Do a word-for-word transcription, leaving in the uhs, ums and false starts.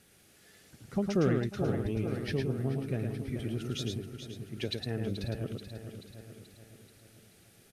Contrary to common English, children won't gain computer literacy if you just hand them a tablet.